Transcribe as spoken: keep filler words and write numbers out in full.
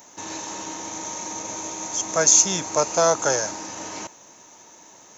спаси потакая